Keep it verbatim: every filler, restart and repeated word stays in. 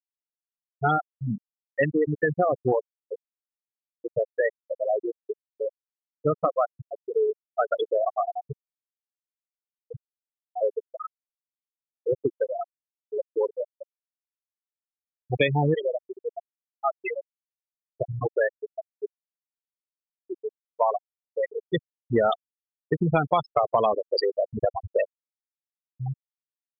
Mä en tiedä, miten sä oot huomioon, mitä tehtävällä juttu. Jossain vaiheessa tuli aika iso aha-ajatus. Ajatustaan. Jossuttavaa. Mutta ei ihan hirveellä kyllä asioita. Nopeasti. Ja sitten mä sain paskaa palautetta siitä, että mitä mä teen.